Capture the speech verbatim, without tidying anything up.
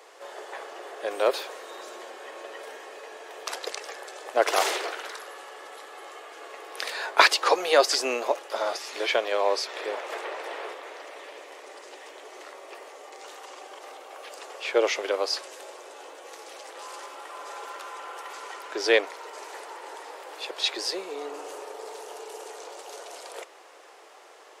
ändert. Na klar. Ach, die kommen hier aus diesen, Ho ah, aus diesen Löchern hier raus. Okay. Ich höre doch schon wieder was. Gesehen. Ich habe dich gesehen.